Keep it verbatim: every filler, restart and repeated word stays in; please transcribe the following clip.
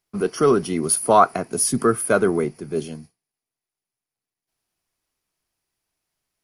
of the trilogy was fought at the super featherweight division.